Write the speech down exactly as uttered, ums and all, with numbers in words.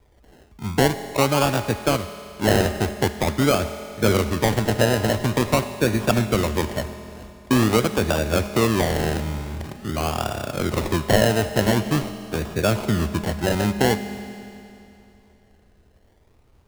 Ver cómo van a afectar las expectativas de los resultados empresariales de las empresas precisamente los dulces. Y bueno, pues la verdad es que la, la, el resultado de este análisis será significativamente